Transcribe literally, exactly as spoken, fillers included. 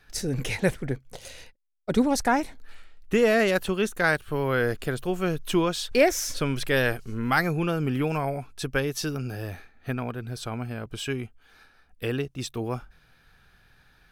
tiden kalder du det. Og du er vores guide? Det er jeg, turistguide på øh, Katastrofetours, yes. som skal mange hundrede millioner år tilbage i tiden øh, hen over den her sommer her og besøge alle de store